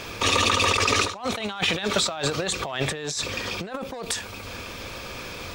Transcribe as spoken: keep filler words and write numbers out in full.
One thing I should emphasize at this point is never put